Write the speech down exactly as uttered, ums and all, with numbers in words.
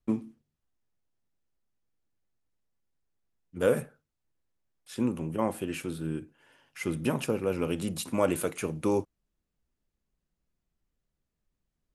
Nous. Bah ouais, c'est nous. Donc, viens, on fait les choses, euh, choses bien, tu vois. Là, je leur ai dit, dites-moi les factures d'eau.